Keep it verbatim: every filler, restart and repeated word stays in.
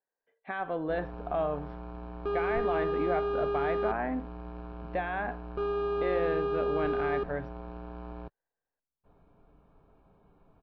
have a list of guidelines that you have to abide by, that is when I first